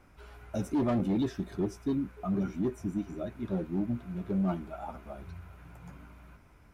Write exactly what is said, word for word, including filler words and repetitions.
Als evangelische Christin engagiert sie sich seit ihrer Jugend in der Gemeindearbeit.